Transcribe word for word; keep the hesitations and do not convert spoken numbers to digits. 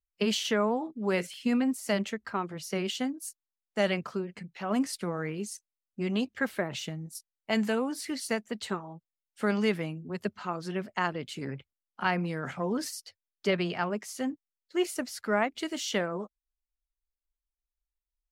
a show with human-centric conversations that include compelling stories, unique professions, and those who set the tone for living with a positive attitude. I'm your host, Debbie Ellickson. Please subscribe to the show